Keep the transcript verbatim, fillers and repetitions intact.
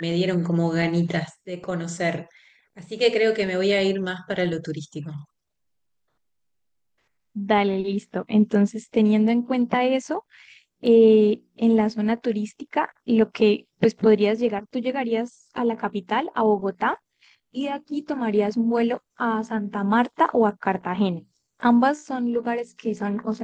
me dieron como ganitas de conocer. Así que creo que me voy a ir más para lo turístico. Dale, listo. Entonces, teniendo en cuenta eso, eh, en la zona turística, lo que pues podrías llegar, tú llegarías a la capital, a Bogotá, y de aquí tomarías un vuelo a Santa Marta o a Cartagena. Ambas son lugares que son, o sea,